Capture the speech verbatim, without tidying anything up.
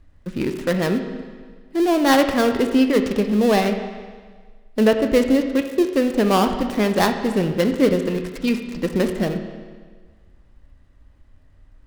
of use for him, and on that account is eager to get him away, and that the business which he sends him off to transact is invented as an excuse to dismiss him.